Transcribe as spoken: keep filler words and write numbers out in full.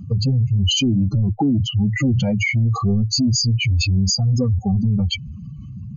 可见体是一个贵族住宅区和祭司举行丧葬活动的场。